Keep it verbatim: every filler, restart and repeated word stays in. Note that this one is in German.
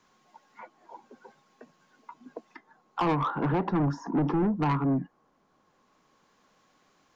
Auch Rettungsmittel waren